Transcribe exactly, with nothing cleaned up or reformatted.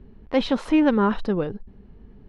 They shall see them afterward.